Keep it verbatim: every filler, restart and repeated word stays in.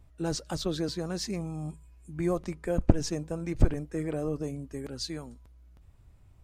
Las asociaciones simbióticas presentan diferentes grados de integración.